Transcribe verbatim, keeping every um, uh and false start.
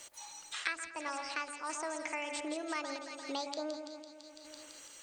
Aspinall has also encouraged new money making